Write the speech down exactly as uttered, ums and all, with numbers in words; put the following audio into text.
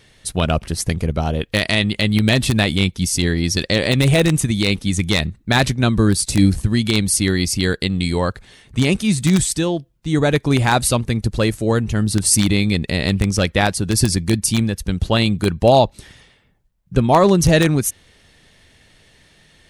went up just thinking about it. And and you mentioned that Yankee series, and, and they head into the Yankees again. Magic number is two, three-game series here in New York. The Yankees do still theoretically have something to play for in terms of seeding and, and things like that, so this is a good team that's been playing good ball. The Marlins head in with